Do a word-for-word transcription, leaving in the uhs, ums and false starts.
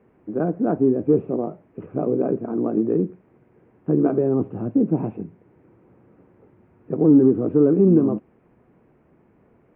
ذاك، لكن إذا تيسر إخفاء ذلك عن والديك تجمع بين المصلحتين فحسن. يقول النبي صلى الله عليه وسلم إنما